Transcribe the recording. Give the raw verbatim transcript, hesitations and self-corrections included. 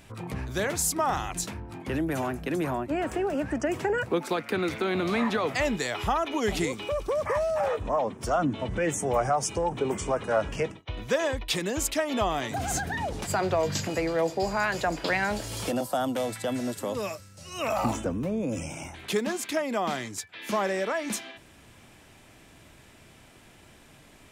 They're smart. Get in behind, get in behind. Yeah, see what you have to do, Kinner? Looks like Kinner's doing a mean job. And they're hardworking. Well done. Not bad for a house dog that looks like a cat. They're Kinner's canines. Some dogs can be real hoha and jump around. Kinner farm dogs jump in the trough. He's the man. Kinner's Canines, Friday at eight